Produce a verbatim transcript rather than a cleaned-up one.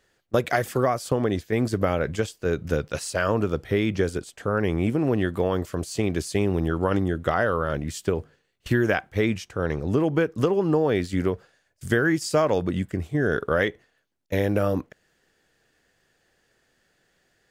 like I forgot so many things about it. Just the, the, the sound of the page as it's turning, even when you're going from scene to scene, when you're running your guy around, you still hear that page turning a little bit, little noise, you know, very subtle, but you can hear it. Right. And, um,